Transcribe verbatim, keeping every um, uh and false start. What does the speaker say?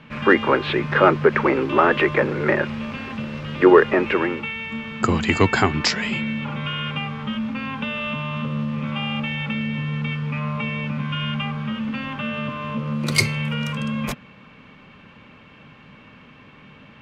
frequency caught between logic and myth. You were entering Código Country.